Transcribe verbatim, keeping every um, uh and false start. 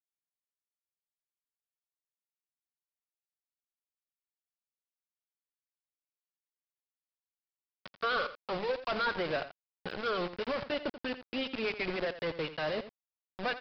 हाँ वो बना देगा। रिमोट से तो प्री क्रिएटेड भी रहते हैं कई सारे, बट